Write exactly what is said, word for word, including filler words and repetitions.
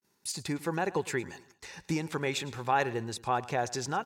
substitute for medical treatment. The information provided in this podcast is not